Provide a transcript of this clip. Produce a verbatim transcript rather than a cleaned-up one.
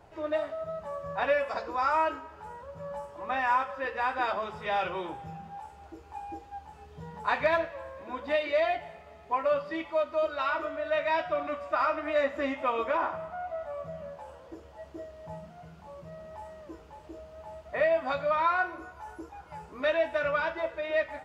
तूने? अरे भगवान, मैं आपसे ज्यादा होशियार हूँ। अगर मुझे ये पड़ोसी को तो लाभ मिलेगा तो नुकसान भी ऐसे ही तो होगा। हे भगवान, मेरे दरवाजे पे एक